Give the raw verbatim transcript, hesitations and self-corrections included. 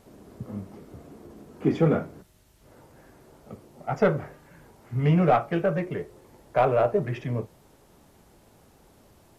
কিছু না। আচ্ছা, মিনুর আক্কেলটা দেখলে? কাল রাতে বৃষ্টির মধ্যে